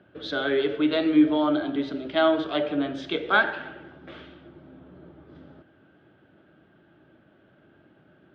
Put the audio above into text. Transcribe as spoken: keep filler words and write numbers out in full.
So if we then move on and do something else, I can then skip back.